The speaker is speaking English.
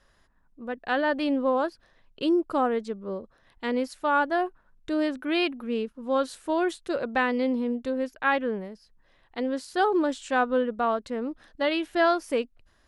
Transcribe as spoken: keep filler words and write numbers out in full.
But Aladdin was incorrigible, and his father, to his great grief, was forced to abandon him to his idleness, and was so much troubled about him that he fell sick